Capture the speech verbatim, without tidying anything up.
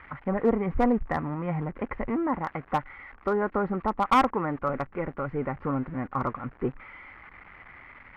Ja mä yritin selittää mun miehelle, että eikö sä ymmärrä, että toi, toi sun tapa argumentoida kertoo siitä, että sun on tämmöinen arrogantti